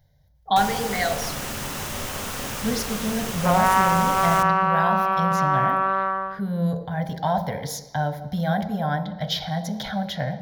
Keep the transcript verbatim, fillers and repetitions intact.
On the emails. We're speaking with Ralph Lee and Ralph Insinger, who are the authors of Beyond Beyond, A Chance Encounter